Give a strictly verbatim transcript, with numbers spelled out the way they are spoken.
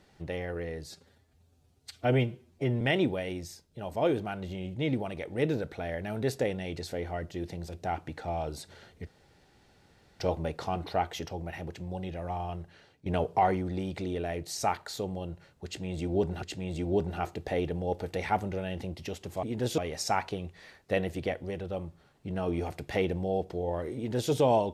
there is, I mean, in many ways, you know, if I was managing, you nearly want to get rid of the player. Now, in this day and age, it's very hard to do things like that because you're talking about contracts, you're talking about how much money they're on. You know, are you legally allowed to sack someone, which means you wouldn't, which means you wouldn't have to pay them up if they haven't done anything to justify you justify a sacking. Then, if you get rid of them, you know, you have to pay them up, or there's just all